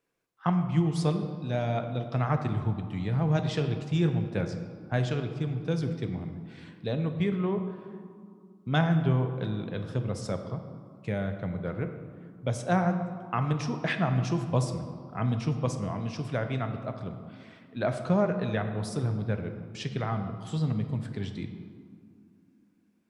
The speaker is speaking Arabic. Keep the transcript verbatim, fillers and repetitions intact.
عم بيوصل ل للقناعات اللي هو بده إياها، وهذه شغلة كتير ممتازة، هاي شغلة كتير ممتازة وكتير مهمة، لإنه بيرلو ما عنده ال الخبرة السابقة ك كمدرب، بس قاعد عم نشوف إحنا عم نشوف بصمة، عم نشوف بصمة وعم نشوف لاعبين عم بيتأقلموا. الأفكار اللي عم بيوصّلها المدرب بشكل عام، خصوصًا لمّا يكون فكر جديد،